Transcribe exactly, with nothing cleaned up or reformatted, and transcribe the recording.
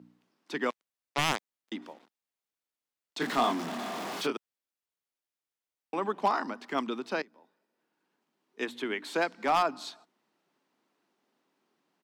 to go find people to come to the only requirement to come to the table is to accept God's